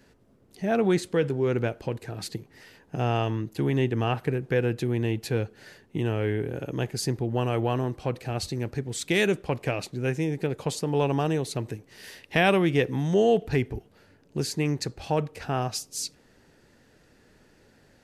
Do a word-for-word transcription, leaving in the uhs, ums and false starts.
How do we spread the word about podcasting? Um, do we need to market it better? Do we need to, you know, uh, make a simple one oh one on podcasting? Are people scared of podcasting? Do they think it's going to cost them a lot of money or something? How do we get more people listening to podcasts